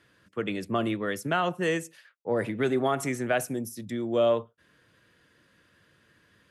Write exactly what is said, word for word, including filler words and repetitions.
putting his money where his mouth is, or he really wants these investments to do well.